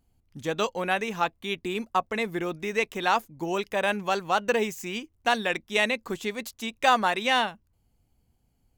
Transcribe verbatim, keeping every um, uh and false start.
ਜਦੋਂ ਉਨ੍ਹਾਂ ਦੀ hockey team ਆਪਣੇ ਵਿਰੋਧੀ ਦੇ ਖਿਲਾਫ਼ ਗੋਲ ਕਰਨ ਵੱਲ ਵਧ ਰਹੀ ਸੀ ਤਾਂ ਲੜਕੀਆਂ ਨੇ ਖੁਸ਼ੀ ਵਿੱਚ ਚੀਕਾਂ ਮਾਰੀਆਂ।